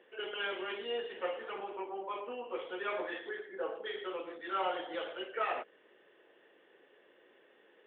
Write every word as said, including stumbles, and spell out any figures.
Rogliesi, partita molto combattuta, speriamo che questi la smettano di tirare, di attaccare.